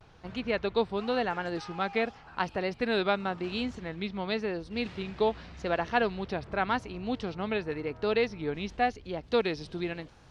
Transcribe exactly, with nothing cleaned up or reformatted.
La franquicia tocó fondo de la mano de Schumacher. Hasta el estreno de Batman Begins en el mismo mes de dos mil cinco se barajaron muchas tramas y muchos nombres de directores, guionistas y actores estuvieron en